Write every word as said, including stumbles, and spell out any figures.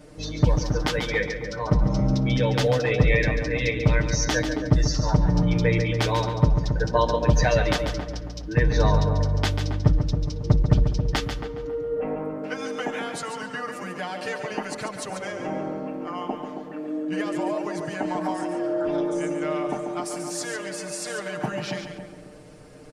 He wants to play it on. We are warning and I'm paying arms second this time. He may be gone, but the Baba mentality lives on. This has been absolutely beautiful, you guys. I can't believe it's come to an end. Um, you guys will always be in my heart, and uh, I sincerely, sincerely appreciate it.